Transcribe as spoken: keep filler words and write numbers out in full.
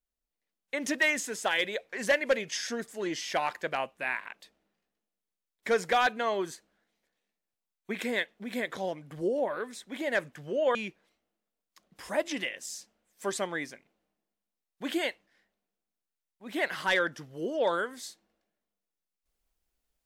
In today's society, is anybody truthfully shocked about that? Because God knows we can't we can't call them dwarves. We can't have dwarf prejudice for some reason. We can't we can't hire dwarves.